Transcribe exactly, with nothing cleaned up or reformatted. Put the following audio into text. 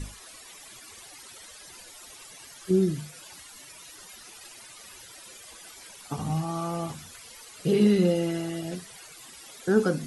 うん。ああ、へえ。なんか